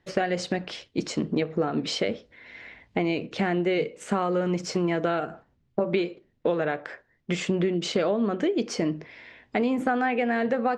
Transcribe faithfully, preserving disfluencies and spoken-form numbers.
sosyalleşmek için yapılan bir şey. Hani kendi sağlığın için ya da hobi olarak düşündüğün bir şey olmadığı için hani insanlar genelde